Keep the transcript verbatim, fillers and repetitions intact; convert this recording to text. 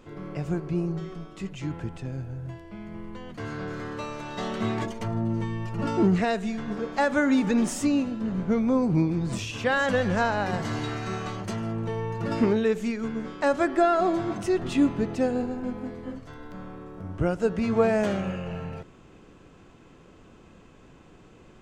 ever been to Jupiter? Have you ever even seen her moons shining high? Well, if you ever go to Jupiter, brother, beware.